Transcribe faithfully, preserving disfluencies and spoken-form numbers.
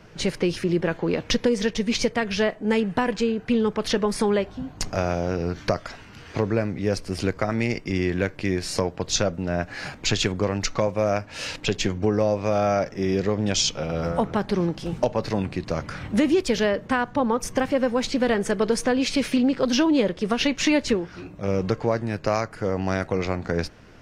w tej chwili brakuje. Czy to jest rzeczywiście tak, że najbardziej pilną potrzebą są leki? E, tak. Problem jest z lekami i leki są potrzebne przeciwgorączkowe, przeciwbólowe i również e, opatrunki. Opatrunki, tak. Wy wiecie, że ta pomoc trafia we właściwe ręce, bo dostaliście filmik od żołnierki, waszej przyjaciółki. E, dokładnie tak. Moja koleżanka jest